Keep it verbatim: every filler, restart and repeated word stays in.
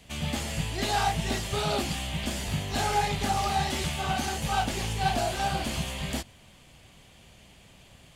United moves! There ain't no way these motherfuckers gonna lose!